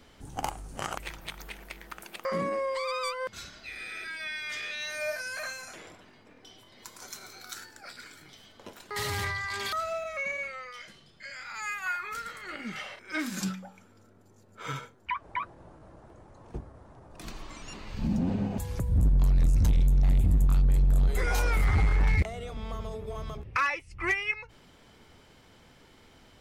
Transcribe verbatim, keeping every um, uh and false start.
Ice cream?